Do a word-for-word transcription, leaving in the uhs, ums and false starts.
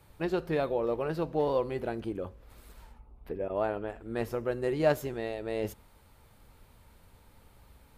Con eso estoy de acuerdo, con eso puedo dormir tranquilo. Pero bueno, me, me sorprendería si me, me